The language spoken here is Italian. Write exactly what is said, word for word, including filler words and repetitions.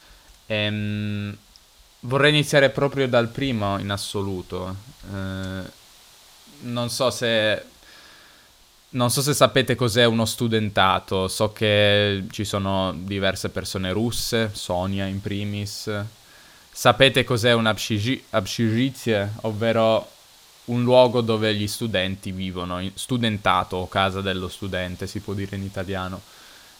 Ehm, vorrei iniziare proprio dal primo in assoluto. Eh, non so se... Non so se sapete cos'è uno studentato. So che ci sono diverse persone russe, Sonia in primis. Sapete cos'è un общежитие, ovvero un luogo dove gli studenti vivono, studentato o casa dello studente, si può dire in italiano.